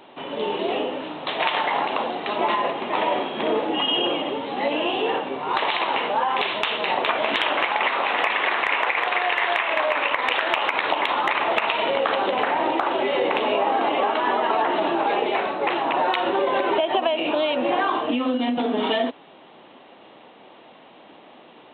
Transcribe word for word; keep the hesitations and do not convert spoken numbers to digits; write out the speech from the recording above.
You remember the first